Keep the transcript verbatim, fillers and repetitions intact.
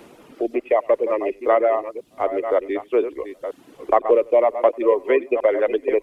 publice aflate în administrarea administrației străzilor. La curățarea spațiilor verzi de pe amendamentele